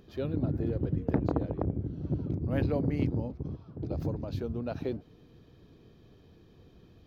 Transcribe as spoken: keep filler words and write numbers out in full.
En materia penitenciaria. No es lo mismo la formación de un agente